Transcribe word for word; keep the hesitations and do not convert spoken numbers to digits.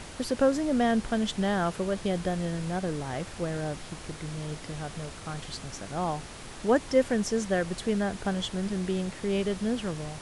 For supposing a man punished now for what he had done in another life, whereof he could be made to have no consciousness at all, what difference is there between that punishment and being created miserable?